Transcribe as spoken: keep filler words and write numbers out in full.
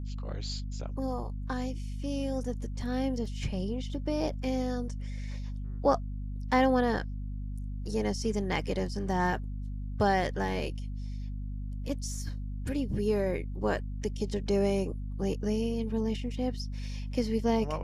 of course. So. Well, I feel that the times have changed a bit, and well, I don't want to, you know, see the negatives in that, but like, it's pretty weird what the kids are doing lately in relationships, because we've like. Well,